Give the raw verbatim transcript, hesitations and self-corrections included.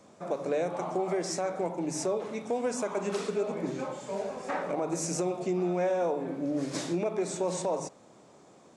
o atleta, conversar com a comissão e conversar com a diretoria do clube. É uma decisão que não é uma pessoa sozinha.